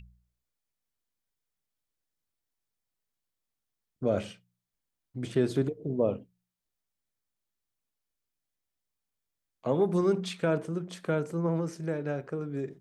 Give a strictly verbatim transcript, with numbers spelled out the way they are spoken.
Var. Bir şey söyleyeyim mi? Var. Ama bunun çıkartılıp çıkartılmamasıyla alakalı bir